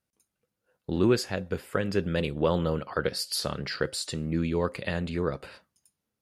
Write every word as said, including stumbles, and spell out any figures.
Lewis had befriended many well-known artists on trips to New York and Europe.